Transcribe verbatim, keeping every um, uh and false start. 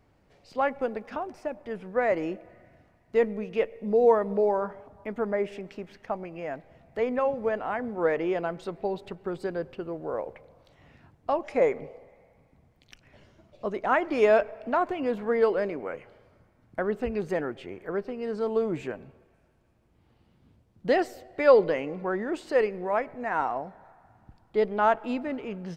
It's like when the concept is ready, then we get more and more information keeps coming in. They know when I'm ready and I'm supposed to present it to the world. Okay. Well, the idea, nothing is real anyway. Everything is energy. Everything is illusion. This building where you're sitting right now did not even exist